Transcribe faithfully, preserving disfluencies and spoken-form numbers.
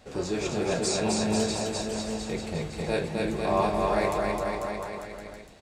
Position of that sinless, it can cut you off right, right, right, right, right.